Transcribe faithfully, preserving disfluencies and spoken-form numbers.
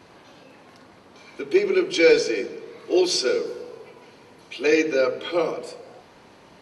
The people of Jersey also played their part